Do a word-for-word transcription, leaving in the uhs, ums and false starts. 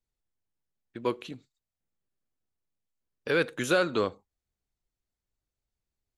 Bir bakayım. Evet, güzeldi o.